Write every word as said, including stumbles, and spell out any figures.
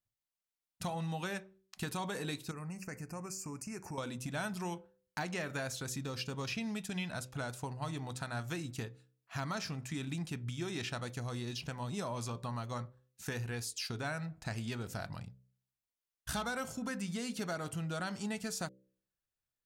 تا اون موقع کتاب الکترونیک و کتاب صوتی کوالیتی لند رو اگر دسترسی داشته باشین میتونین از پلتفرم‌های متنوعی که همشون توی لینک بیوی شبکه‌های اجتماعی آزادنامگان فهرست شدن تهیه بفرمایید. خبر خوب دیگه‌ای که براتون دارم اینه که